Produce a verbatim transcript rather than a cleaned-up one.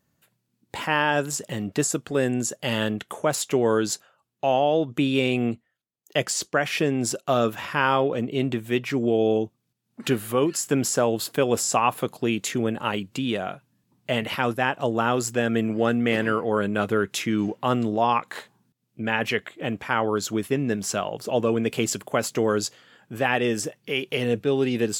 paths and disciplines and questors all being expressions of how an individual devotes themselves philosophically to an idea, and how that allows them in one manner or another to unlock magic and powers within themselves. Although in the case of questors, that is a, an ability that is